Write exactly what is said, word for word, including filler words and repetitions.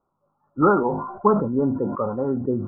Luego fue teniente coronel del